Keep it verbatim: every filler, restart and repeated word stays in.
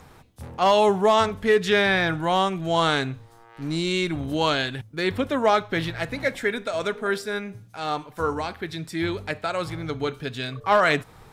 Oh, wrong pigeon. Wrong one. Need wood. They put the rock pigeon. I think I traded the other person um, for a rock pigeon too. I thought I was getting the wood pigeon. All right.